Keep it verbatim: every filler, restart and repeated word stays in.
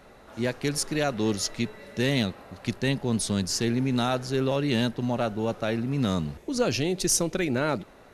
E aqueles criadores que têm, que têm condições de ser eliminados, ele orienta o morador a estar eliminando. Os agentes são treinados